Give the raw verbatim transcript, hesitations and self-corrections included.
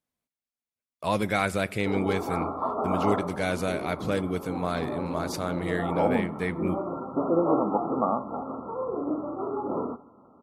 all the guys I came in with and the majority of the guys I, I played with in my in my time here, you know, they they've moved.